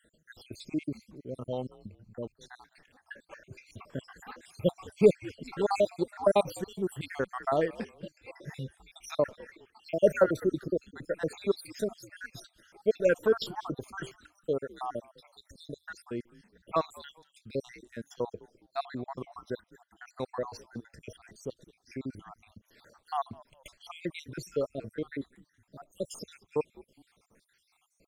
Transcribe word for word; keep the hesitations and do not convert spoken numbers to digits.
Steve went home and double sack. Right? So, I thought it was pretty cool. I feel but that first one, the first one, uh, actually comes today, and so that'll be one of the ones that there's nowhere else in the country so to choose on. Um, this is a, a very excellent book.